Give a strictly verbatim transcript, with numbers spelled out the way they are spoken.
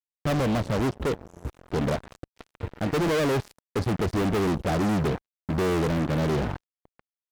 estamos más a gusto que en Brasil. Antonio Morales es el presidente del Cabildo de Gran Canaria.